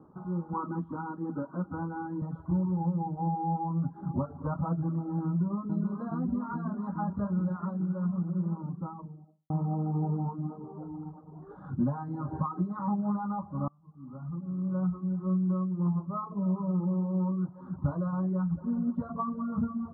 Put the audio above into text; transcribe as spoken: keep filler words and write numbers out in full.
ومشارب أفلا يشكرون واتخذ من دون الله آلهة لعلهم ينصرون لا يستطيعون نصرهم وهم لهم جند محضرون فلا يحزنك قولهم